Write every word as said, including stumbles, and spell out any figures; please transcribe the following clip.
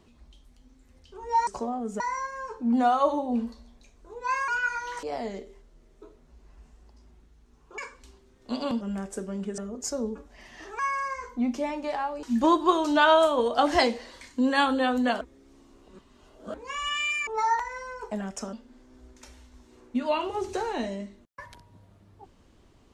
Close. No. Yeah. Mm-mm. I'm not to bring his out too. You can't get out. Boo boo, no. Okay. No, no, no. And I told him, you almost done.